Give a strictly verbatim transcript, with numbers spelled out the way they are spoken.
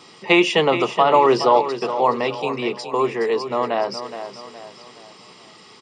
Anticipation of the final results before making the exposure is known as